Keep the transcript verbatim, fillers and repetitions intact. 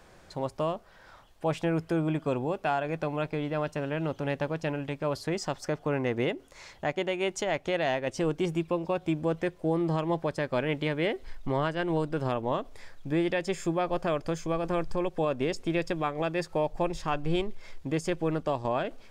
সমস্ত প্রশ্নের উত্তরগুলি করব। তার আগে তোমরা কেউ যদি আমার চ্যানেলে নতুন হয়ে থাকো চ্যানেলটিকে অবশ্যই সাবস্ক্রাইব করে নেবে। একে দেখিয়েছে একের এক আছে অতীশ দীপঙ্কর তিব্বতে কোন ধর্ম প্রচার করেন, এটি হবে মহাযান বৌদ্ধ ধর্ম। দুই যেটা আছে সুবা কথার অর্থ, সুবা কথার অর্থ হলো প্রদেশ। তিন হচ্ছে বাংলাদেশ কখন স্বাধীন দেশে পরিণত হয়,